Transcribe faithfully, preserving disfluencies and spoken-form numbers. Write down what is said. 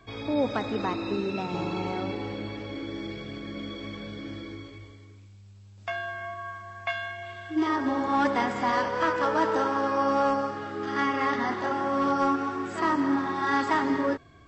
ผู้ปฏิบัติดีแล้วนะโมตัสสะภะคะวะโตอะระหะโตสัมมาสัมพุท